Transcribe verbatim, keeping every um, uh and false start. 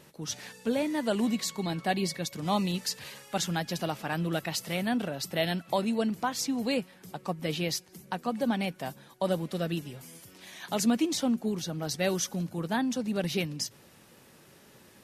plena de lúdics comentaris gastronòmics, personatges de la faràndula que estrenen, reestrenen o diuen passi-ho bé a cop de gest, a cop de maneta o de botó de vídeo. Els matins són curts, amb les veus concordants o divergents.